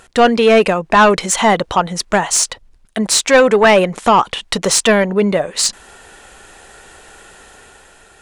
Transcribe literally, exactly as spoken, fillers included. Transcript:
Don Diego bowed his head upon his breast, and strode away in thought to the stern windows.